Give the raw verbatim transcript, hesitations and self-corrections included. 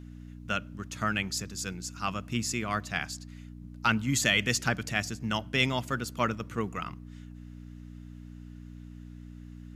that returning citizens have a P C R test, and you say this type of test is not being offered as part of the program.